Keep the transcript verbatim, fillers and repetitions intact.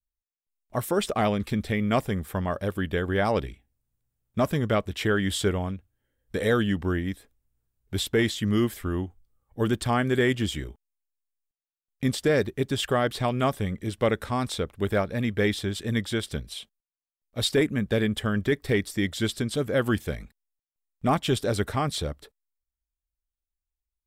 Our first island contained nothing from our everyday reality. Nothing about the chair you sit on, the air you breathe, the space you move through, or the time that ages you. Instead, it describes how nothing is but a concept without any basis in existence. A statement that in turn dictates the existence of everything, not just as a concept,